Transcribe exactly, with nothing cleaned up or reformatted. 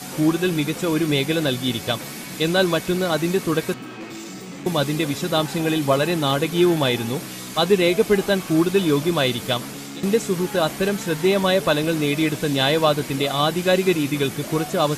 കൂടുതൽ മികച്ച ഒരു മേഖല നൽകിയിരിക്കാം. എന്നാൽ മറ്റൊന്ന് അതിന്റെ തുടക്കവും അതിന്റെ വിശദാംശങ്ങളിൽ വളരെ നാടകീയവുമായിരുന്നു. അത് രേഖപ്പെടുത്താൻ കൂടുതൽ യോഗ്യമായിരിക്കാം. എന്റെ സുഹൃത്ത് അത്തരം ശ്രദ്ധേയമായ ഫലങ്ങൾ നേടിയെടുത്ത ന്യായവാദത്തിന്റെ ആധികാരിക രീതികൾക്ക് കുറച്ച് അവസരം